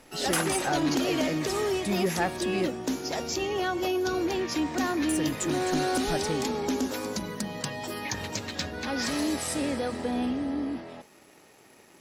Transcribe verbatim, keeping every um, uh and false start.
Um, and, and do you have to be a person to, to partake? A gente se deu bem.